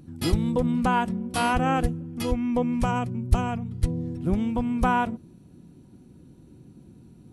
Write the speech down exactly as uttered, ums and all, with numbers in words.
Boom boom bottom, bottom, boom boom bottom, bottom, boom boom bottom.